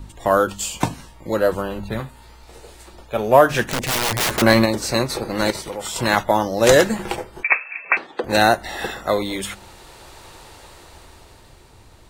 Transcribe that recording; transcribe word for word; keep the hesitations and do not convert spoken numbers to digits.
parts, whatever into. Got a larger container here for ninety-nine cents with a nice little snap-on lid that I will use